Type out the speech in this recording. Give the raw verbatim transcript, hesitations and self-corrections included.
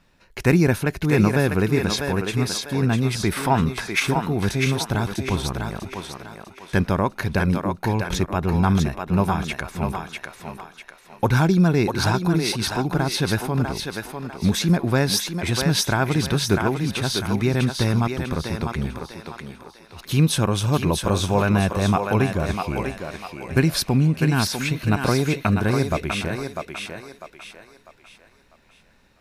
který reflektuje který nové vlivy ve společnosti, na něž by fond širokou veřejnost rád upozornil. Tento rok daný úkol připadl na mne, nováčka fondu. Odhalíme-li zákulisí spolupráce ve fondu, musíme uvést, že jsme strávili dost dlouhý čas výběrem tématu pro tuto knihu. Tím, co rozhodlo pro zvolené téma oligarchie, byly vzpomínky nás všech na projevy Andreje Babiše,